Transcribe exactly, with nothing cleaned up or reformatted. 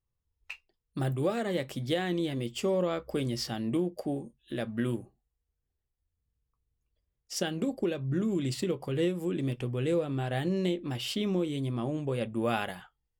Maduara ya kijani yamechorwa kwenye sanduku la bluu. Sanduku la bluu lisilokolevu limetobolewa mara nne mashimo yenye maumbo ya duara.